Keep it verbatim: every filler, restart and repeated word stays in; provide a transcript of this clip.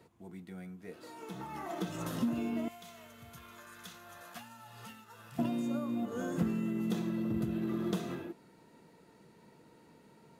we'll be doing this.